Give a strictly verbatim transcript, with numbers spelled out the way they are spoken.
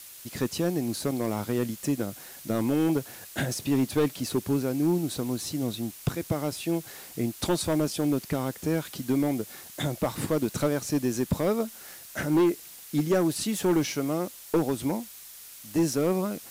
chrétienne et nous sommes dans la réalité d'un, d'un monde spirituel qui s'oppose à nous. Nous sommes aussi dans une préparation et une transformation de notre caractère qui demande parfois de traverser des épreuves. Mais il y a aussi sur le chemin, heureusement, des œuvres